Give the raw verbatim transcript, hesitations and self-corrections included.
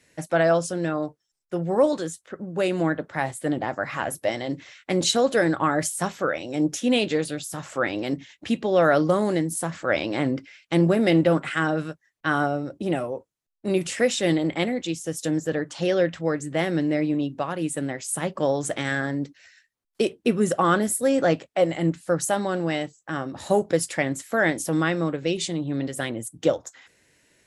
but I also know the world is pr- way more depressed than it ever has been. And, and children are suffering, and teenagers are suffering, and people are alone and suffering, and, and women don't have, um, you know, nutrition and energy systems that are tailored towards them and their unique bodies and their cycles. And it, it was honestly like, and, and for someone with um, hope as transference. So my motivation in human design is guilt.